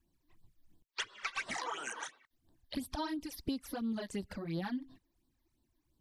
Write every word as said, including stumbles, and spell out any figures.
It's time to speak some native Korean.